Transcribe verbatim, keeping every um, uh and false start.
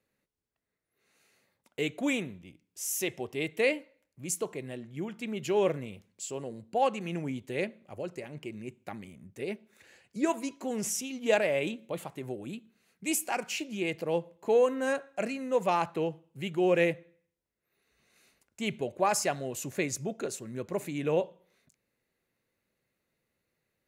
E quindi, se potete, visto che negli ultimi giorni sono un po' diminuite, a volte anche nettamente, io vi consiglierei, poi fate voi, di starci dietro con rinnovato vigore. Tipo, qua siamo su Facebook, sul mio profilo,